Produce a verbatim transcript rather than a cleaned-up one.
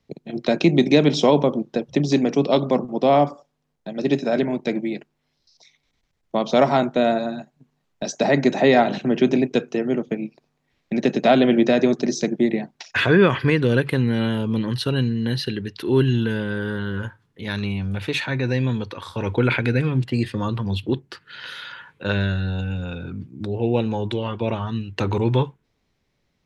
انت اكيد بتقابل صعوبة، انت بتبذل مجهود اكبر مضاعف لما تيجي تتعلمها وانت كبير. فبصراحة انت استحق تحية على المجهود اللي انت بتعمله في ال... ان انت تتعلم البتاعة دي وانت لسه كبير يعني. حبيبي يا حميد، ولكن أنا من أنصار الناس اللي بتقول آه، يعني مفيش حاجة دايما متأخرة، كل حاجة دايما بتيجي في ميعادها مظبوط. آه، وهو الموضوع عبارة عن تجربة